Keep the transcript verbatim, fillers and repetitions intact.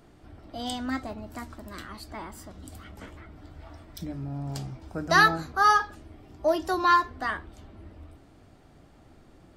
えー、まだ寝たくない。明日休みだから。でも子供だ、あ、おいとまった。